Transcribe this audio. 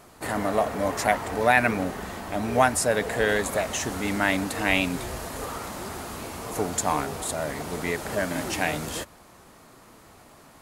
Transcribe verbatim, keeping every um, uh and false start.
Become a lot more tractable animal, and once that occurs, that should be maintained full time, so it will be a permanent change.